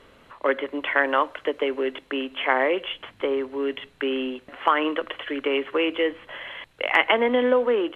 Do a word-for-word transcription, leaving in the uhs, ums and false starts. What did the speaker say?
or didn't turn up, that they would be charged, they would be fined up to three days' wages. And in a low wage